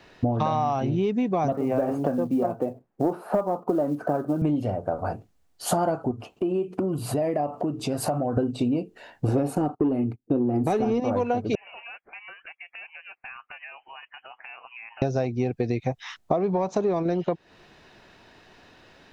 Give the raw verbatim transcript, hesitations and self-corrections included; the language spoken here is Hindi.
मॉडर्न हाँ भी, ये भी बात है मतलब यार, इन वेस्टर्न सब भी का आते हैं, वो सब आपको लेंस कार्ट में मिल जाएगा भाई। सारा कुछ ए टू जेड, आपको जैसा मॉडल चाहिए वैसा आपको लेंस लेंस भाई कार्ट ये नहीं प्रोवाइड बोला कर कि गियर पे देखा है, और भी बहुत सारी ऑनलाइन